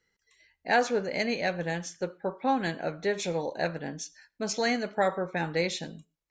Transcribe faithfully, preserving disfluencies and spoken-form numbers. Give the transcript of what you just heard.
As with any evidence, the proponent of digital evidence must lay in the proper foundation.